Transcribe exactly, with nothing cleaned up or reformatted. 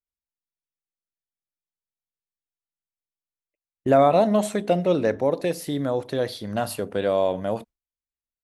La verdad no soy tanto el deporte, sí me gusta ir al gimnasio, pero me gusta